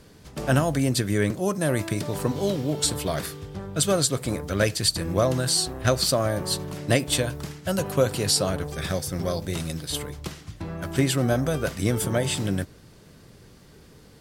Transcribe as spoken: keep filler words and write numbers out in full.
And I'll be interviewing ordinary people from all walks of life, as well as looking at the latest in wellness, health science, nature, and the quirkier side of the health and well-being industry. Now, please remember that the information and